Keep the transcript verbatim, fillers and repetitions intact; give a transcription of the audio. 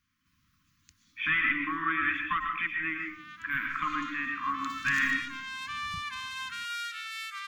Shane Embury, as Sprocket Triple commented on the band.